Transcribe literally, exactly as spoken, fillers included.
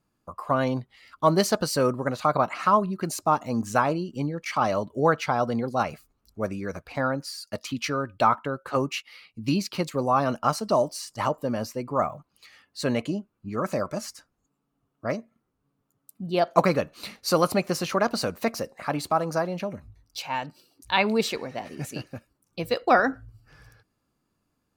or crying. On this episode, we're going to talk about how you can spot anxiety in your child or a child in your life. Whether you're the parents, a teacher, doctor, coach, these kids rely on us adults to help them as they grow. So, Nikki, you're a therapist, right? Yep. Okay, good. So let's make this a short episode. Fix it. How do you spot anxiety in children? Chad, I wish it were that easy. If it were,